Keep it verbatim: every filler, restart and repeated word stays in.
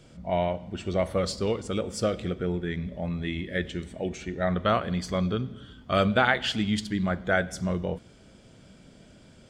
our, which was our first store. It's a little circular building on the edge of Old Street Roundabout in East London. Um, that actually used to be my dad's mobile